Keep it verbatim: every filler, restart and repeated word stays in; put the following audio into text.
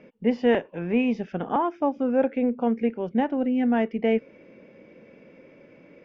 Dizze wize fan ôffalferwurking komt lykwols net oerien mei it idee.